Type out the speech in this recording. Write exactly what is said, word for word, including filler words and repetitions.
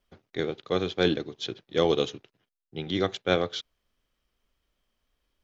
käivad kaasas väljakutsed ja autasud ning igaks päevaks